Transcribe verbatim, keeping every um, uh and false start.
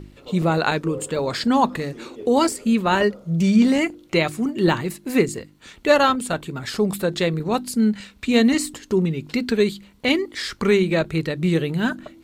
Hival ei blots der or schnorke, ors hival dile der von live wisse. Der Rams hat hima Schungster Jamie Watson, Pianist Dominik Dittrich, en Spreger Peter Bieringer,